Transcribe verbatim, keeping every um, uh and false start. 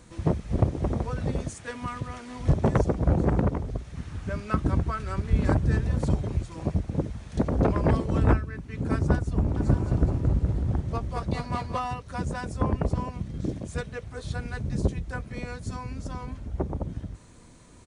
Police them a run with this something. Them knock upon me and tell you something something. Mama wanna red because of something something. Papa him a ball cause of something something. Said depression at the street appear something something.